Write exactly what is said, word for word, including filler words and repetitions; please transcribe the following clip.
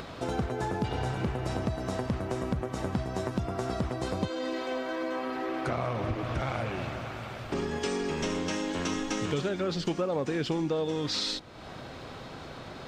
De gent que has escoltat ara mateix un dels